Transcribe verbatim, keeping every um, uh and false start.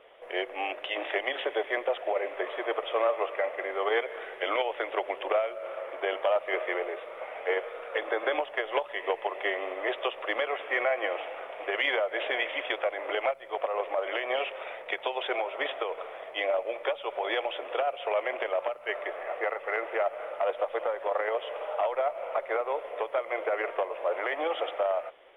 Eh, quince mil setecientas cuarenta y siete personas los que han querido ver el nuevo centro cultural del Palacio de Cibeles. Eh, entendemos que es lógico, porque en estos primeros cien años de vida de ese edificio tan emblemático para los madrileños, que todos hemos visto y en algún caso podíamos entrar solamente en la parte que hacía referencia a la estafeta de correos, ahora ha quedado totalmente abierto a los madrileños hasta